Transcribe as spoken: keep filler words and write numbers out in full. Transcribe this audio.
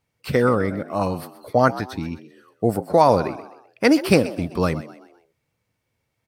caring of quantity over quality. And he can't be blamed.